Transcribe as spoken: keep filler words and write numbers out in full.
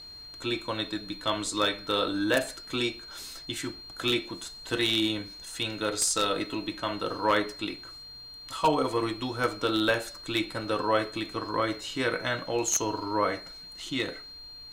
click on it, it becomes like the left click. If you click with three fingers, uh, it will become the right click. However, we do have the left click and the right click right here, and also right here.